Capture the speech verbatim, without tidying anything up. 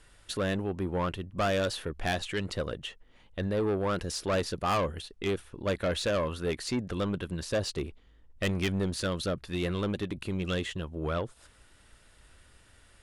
This land will be wanted by us for pasture and tillage, and they will want a slice of ours if, like ourselves, they exceed the limit of necessity and give themselves up to the unlimited accumulation of wealth.